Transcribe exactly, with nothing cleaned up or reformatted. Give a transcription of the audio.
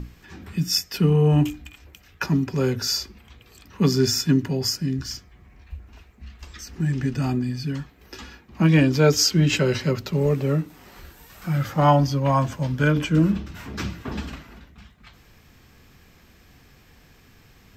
It's too complex for these simple things. It's maybe done easier. Okay, that switch I have to order. I found the one from Belgium.